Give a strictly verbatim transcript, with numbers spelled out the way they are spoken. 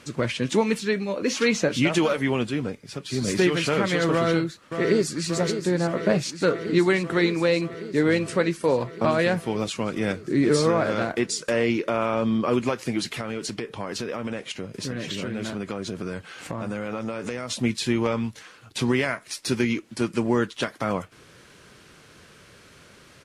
The question. Do you want me to do more this research? You stuff? Do whatever you want to do, mate. It's up to you, mate. Stephen's Cameo Rose. It is. This is us doing our best. Look, you were in Green Wing. You were in twenty-four. Are you? twenty-four. That's right. Yeah. You're all right uh, at that. It's a. Um, I would like to think it was a cameo. It's a bit part. It's a, I'm an extra. Essentially, an extra, I know some of the guys over there, Fine. and, and uh, they asked me to um, to react to the the, the word Jack Bauer.